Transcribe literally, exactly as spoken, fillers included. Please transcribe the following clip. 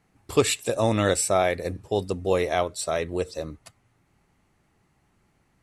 pushed the owner aside and pulled the boy outside with him.